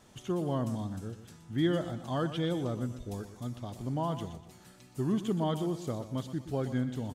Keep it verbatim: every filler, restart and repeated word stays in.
Rooster alarm monitor via an R J eleven port on top of the module. The Rooster module itself must be plugged into a